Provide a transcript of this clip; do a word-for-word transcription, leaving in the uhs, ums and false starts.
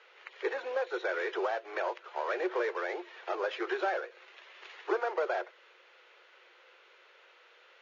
It isn't necessary to add milk or any flavoring unless you desire it. Remember that.